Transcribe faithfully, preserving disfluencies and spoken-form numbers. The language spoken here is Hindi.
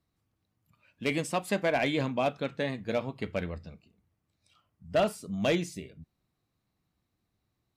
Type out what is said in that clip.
लेकिन सबसे पहले आइए हम बात करते हैं ग्रहों के परिवर्तन की। दस मई से